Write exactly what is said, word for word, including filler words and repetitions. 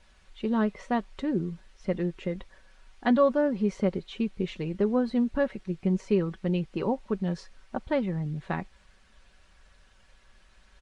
"She likes that too," said Ughtred; and although he said it sheepishly, there was imperfectly concealed beneath the awkwardness a pleasure in the fact.